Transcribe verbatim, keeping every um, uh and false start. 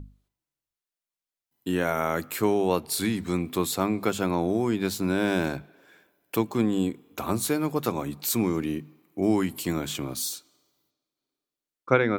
いやー、今日は随分と参加者が多いですね。特に男性の方がいつもより多い気がします。彼が